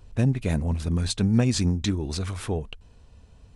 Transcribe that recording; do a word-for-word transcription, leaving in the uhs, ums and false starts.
Then began one of the most amazing duels ever fought.